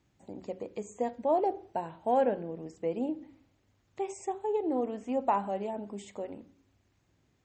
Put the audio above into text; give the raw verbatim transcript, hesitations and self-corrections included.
که به استقبال بهار و نوروز بریم، قصه های نوروزی و بهاری هم گوش کنیم.